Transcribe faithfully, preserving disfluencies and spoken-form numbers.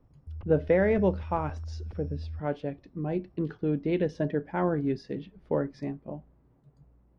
The variable costs for this project might include data center power usage, for example.